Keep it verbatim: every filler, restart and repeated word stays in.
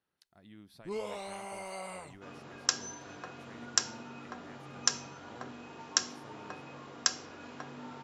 Uh, you cite uh, U S